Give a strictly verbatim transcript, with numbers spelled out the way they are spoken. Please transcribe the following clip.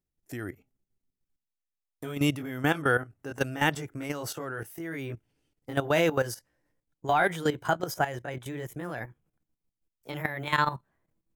theory. And we need to remember that the magic mail sorter theory, in a way, was largely publicized by Judith Miller in her now